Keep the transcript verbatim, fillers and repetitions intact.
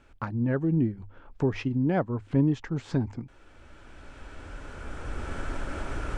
I never knew, for she never finished her sentence.